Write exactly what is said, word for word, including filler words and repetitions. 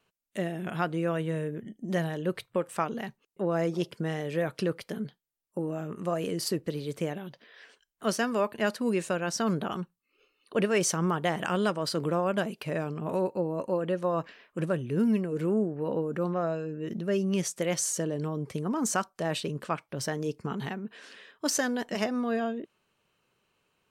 eh, hade jag ju den här luktbortfallet och jag gick med röklukten och var superirriterad. Och sen var jag tog ju förra söndagen. Och det var ju samma där. Alla var så glada i kön och, och, och, det, var, och det var lugn och ro och de var, det var ingen stress eller någonting. Och man satt där sin kvart och sen gick man hem. Och sen hem och jag